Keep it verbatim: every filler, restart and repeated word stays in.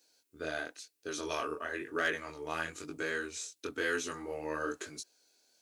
that there's a lot of riding on the line for the Bears. The Bears are more concerned